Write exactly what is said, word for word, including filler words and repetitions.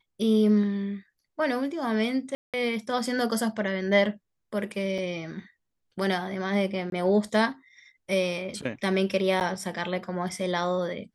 Y mm, bueno, últimamente he estado haciendo cosas para vender porque, bueno, además de que me gusta, eh, Sí. también quería sacarle como ese lado